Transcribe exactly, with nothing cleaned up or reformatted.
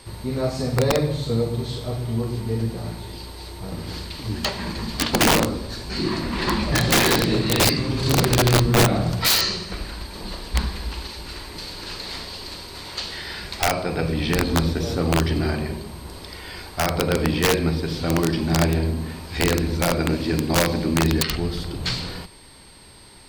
e na Assembleia dos Santos a tua fidelidade. Ata da vigésima sessão ordinária. Ata da vigésima sessão ordinária, realizada no dia nove do mês de agosto